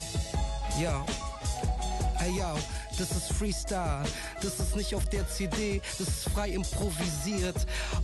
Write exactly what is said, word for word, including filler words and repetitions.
Ja, hey yo, das ist Freestyle, das ist nicht auf der C D, das ist frei improvisiert.